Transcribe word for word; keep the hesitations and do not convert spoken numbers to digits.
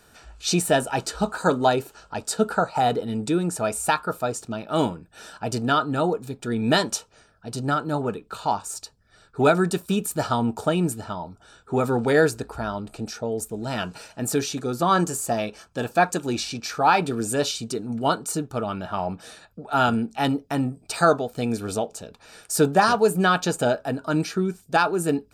She says, I took her life, I took her head, and in doing so I sacrificed my own. I did not know what victory meant. I did not know what it cost. Whoever defeats the helm claims the helm. Whoever wears the crown controls the land. And so she goes on to say that effectively she tried to resist. She didn't want to put on the helm. Um, and, and terrible things resulted. So that was not just a, an untruth. That was an